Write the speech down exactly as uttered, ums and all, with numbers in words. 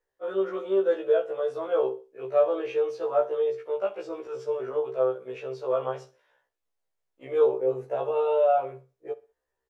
no joguinho da Liberta, mas, ó, meu, eu tava mexendo no celular também, tipo, não tava prestando muita atenção no jogo, eu tava mexendo no celular mais. E, meu, eu tava... Eu,